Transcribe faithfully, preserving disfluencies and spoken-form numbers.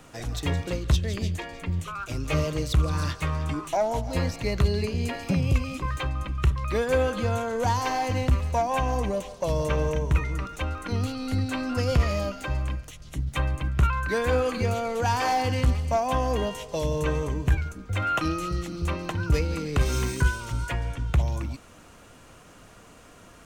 like to play trick, and that is why you always get late. Girl, you're riding for a fall. Mm, well, girl, you're riding for a fall. Mm, well,